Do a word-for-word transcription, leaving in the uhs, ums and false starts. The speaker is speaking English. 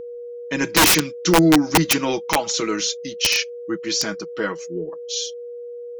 In addition, two regional councillors each represent a pair of wards.